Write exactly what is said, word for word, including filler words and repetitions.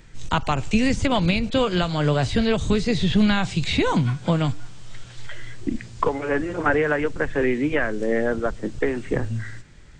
A partir de este momento, la homologación de los jueces es una ficción, ¿o no? Como le digo, Mariela, yo preferiría leer las sentencias